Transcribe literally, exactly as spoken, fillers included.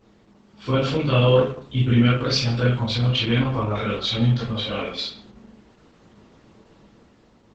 Fue el fundador y primer presidente del Consejo Chileno para las Relaciones Internacionales.